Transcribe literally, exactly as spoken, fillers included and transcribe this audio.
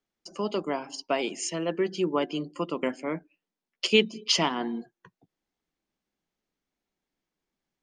Photographs by celebrity wedding photographer Kid Chan.